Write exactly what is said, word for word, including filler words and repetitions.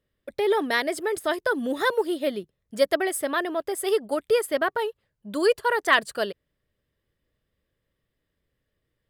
Hotel management ସହିତ ମୁହାଁମୁହିଁ ହେଲି, ଯେତେବେଳେ ସେମାନେ ମୋତେ ସେହି ଗୋଟିଏ ସେବା ପାଇଁ ଦୁଇ ଥର ଚାର୍ଜ କଲେ।